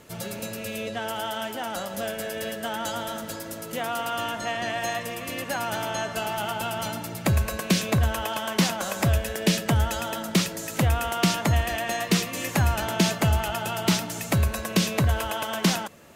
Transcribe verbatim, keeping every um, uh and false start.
जीना या मरना क्या है इरादा, जीना या मरना क्या है इरादा, जीना या